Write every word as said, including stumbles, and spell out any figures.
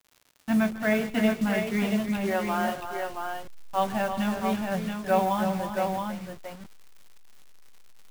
I'm afraid that if my dream is realized, I'll have no reason to go on the go on the things